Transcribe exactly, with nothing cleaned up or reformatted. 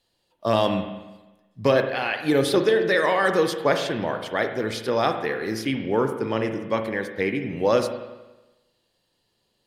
Um, but, uh, you know, so there, there are those question marks, right, that are still out there. Is he worth the money that the Buccaneers paid him? Was